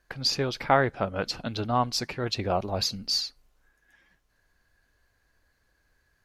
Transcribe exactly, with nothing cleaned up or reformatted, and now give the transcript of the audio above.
concealed carry permit and an armed security guard license.